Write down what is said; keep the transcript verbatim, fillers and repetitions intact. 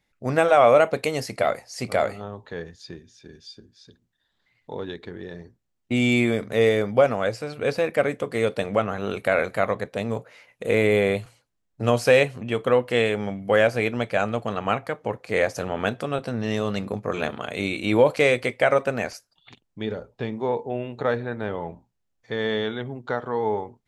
Una lavadora pequeña sí cabe, sí cabe. Ah, ok, sí, sí, sí, sí. Oye, qué bien. Y eh, bueno, ese es, ese es el carrito que yo tengo. Bueno, es el, car- el carro que tengo. Eh, no sé, yo creo que me voy a seguirme quedando con la marca porque hasta el momento no he tenido ningún problema. ¿Y, y vos qué, qué carro tenés? Mira, tengo un Chrysler Neon. Él es un carro.